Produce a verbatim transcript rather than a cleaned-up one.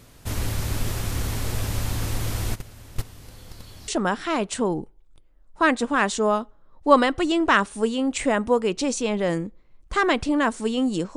什么害处？换句话说，我们不应把福音传播给这些人，他们听了福音以后